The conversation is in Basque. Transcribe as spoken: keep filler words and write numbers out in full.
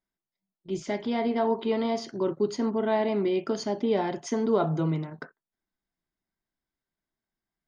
Gizakiari dagokionez, gorputz-enborraren beheko zatia hartzen du abdomenak.